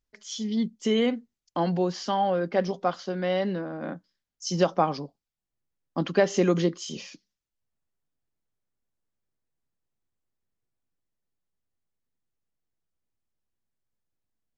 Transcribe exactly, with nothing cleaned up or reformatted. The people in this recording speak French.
activité en bossant euh, quatre jours par semaine, euh, six heures par jour. En tout cas, c'est l'objectif.